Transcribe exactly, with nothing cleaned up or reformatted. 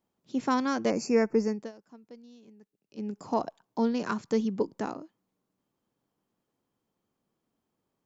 He found out that she represented a company in the, in court only after he booked out.